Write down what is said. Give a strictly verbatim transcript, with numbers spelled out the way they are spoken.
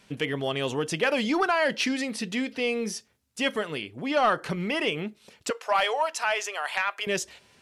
Figure Millennials, where together you and I are choosing to do things differently. We are committing to prioritizing our happiness